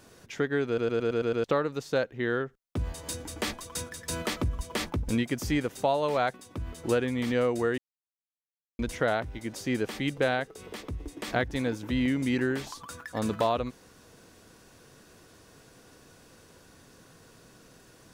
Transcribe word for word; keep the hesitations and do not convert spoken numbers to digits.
Trigger the start of the set here. And you can see the follow act letting you know where you're in the track. You can see the feedback acting as V U meters on the bottom.